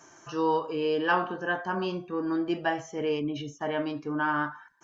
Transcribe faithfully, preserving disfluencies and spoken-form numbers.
e l'autotrattamento non debba essere necessariamente una